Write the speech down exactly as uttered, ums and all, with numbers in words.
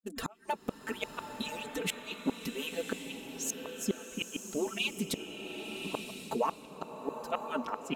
निर्धारणप्रक्रिया ईदृशी उद्वेगकरी समस्याभिः पूर्णेति च क्वापि उत्थाननासीत्।